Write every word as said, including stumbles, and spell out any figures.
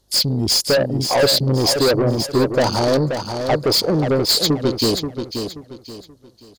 Außenminister im Außenministerium Peter Hein hat es unlängst zugegeben.